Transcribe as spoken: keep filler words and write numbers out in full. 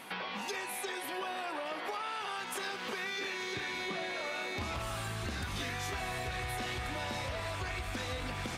This is where I want to be. You try to take my everything,